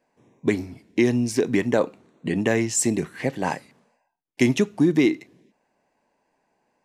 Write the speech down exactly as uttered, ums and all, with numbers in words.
Bình yên giữa biến động đến đây xin được khép lại. Kính chúc quý vị